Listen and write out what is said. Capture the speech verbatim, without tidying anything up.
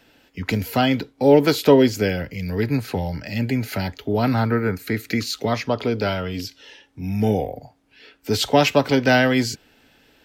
You can find all the stories there in written form and, in fact, one hundred fifty Squashbuckler Diaries more. The Squashbuckler Diaries